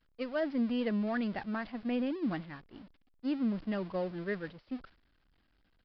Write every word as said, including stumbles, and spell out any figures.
It was indeed a morning that might have made anyone happy, even with no Golden River to seek.